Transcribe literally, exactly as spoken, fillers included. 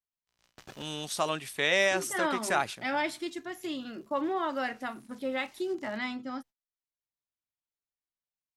Um salão de festa? O que que você Então, acha? eu acho que, tipo assim, como agora tá. Porque já é quinta, né? Então,